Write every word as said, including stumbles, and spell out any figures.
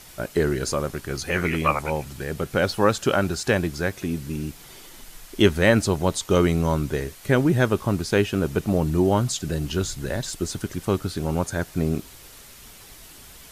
uh, area. South Africa is heavily involved there. But perhaps for us to understand exactly the events of what's going on there, can we have a conversation a bit more nuanced than just that, specifically focusing on what's happening